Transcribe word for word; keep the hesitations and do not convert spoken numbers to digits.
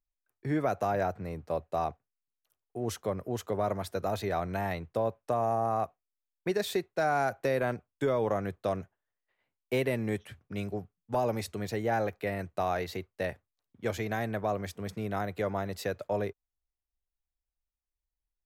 hyvät ajat, niin tota, uskon, uskon varmasti, että asia on näin. Tota, mites sitten teidän työura nyt on edennyt niin kuin valmistumisen jälkeen tai sitten jo siinä ennen valmistumista, niin ainakin jo mainitsin, että oli